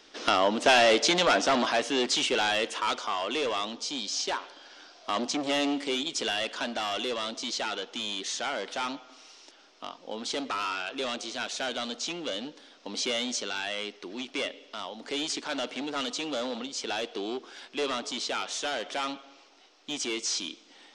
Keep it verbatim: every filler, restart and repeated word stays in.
啊，我们在今天晚上，我们还是继续来查考《列王纪下》。啊，我们今天可以一起来看到《列王纪下》的第十二章。啊，我们先把《列王纪下》十二章的经文，我们先一起来读一遍。啊，我们可以一起看到屏幕上的经文，我们一起来读《列王纪下》十二章一节起。